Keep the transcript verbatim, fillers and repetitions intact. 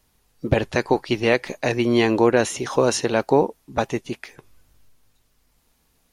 Bertako kideak adinean gora zihoazelako, batetik.